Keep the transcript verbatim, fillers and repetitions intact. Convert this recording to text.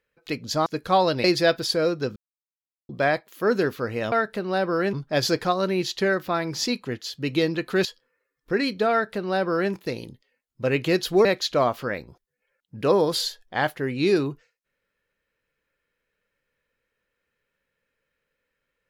exhaust the colony. Today's episode, the back further for him, dark and labyrinthine, as the colony's terrifying secrets begin to crisp. Pretty dark and labyrinthine, but it gets worse. Next offering. Dos, After You.